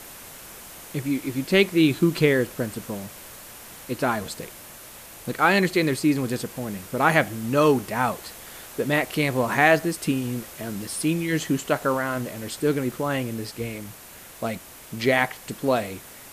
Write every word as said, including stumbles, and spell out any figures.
if you if you take the who cares principle, it's Iowa State. Like, I understand their season was disappointing, but I have no doubt that Matt Campbell has this team and the seniors who stuck around and are still going to be playing in this game, like, jacked to play.